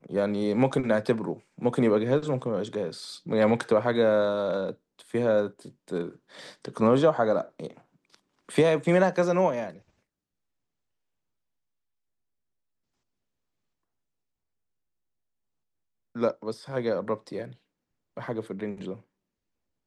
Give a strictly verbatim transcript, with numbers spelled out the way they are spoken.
يعني ممكن نعتبره ممكن يبقى جهاز وممكن ميبقاش جهاز، يعني ممكن تبقى حاجة فيها ت- ت- تكنولوجيا وحاجة لأ يعني. فيها في منها كذا نوع يعني. لأ بس حاجة قربت يعني، حاجة في الرينج ده.